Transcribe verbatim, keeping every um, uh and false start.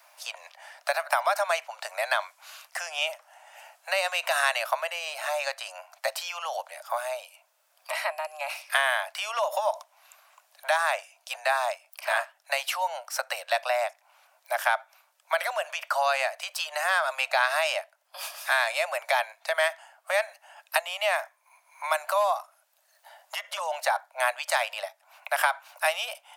กินแต่ถามว่าทำไมผมถึงแนะนำคืออย่างนี้ในอเมริกาเนี่ยเขาไม่ได้ให้ก็จริงแต่ที่ยุโรปเนี่ยเขาให้นั่นไงอ่าที่ยุโรปเขาบอกได้กินได้นะในช่วงสเตจแรกๆนะครับมันก็เหมือนบิตคอยน์อ่ะที่จีนห้ามอเมริกาให้อ่ะอ่าอย่างเงี้ยเหมือนกันใช่ไหมเพราะฉะนั้นอันนี้เนี่ยมันก็ยึดโยงจากงานวิจัยนี่แหละนะครับอันนี้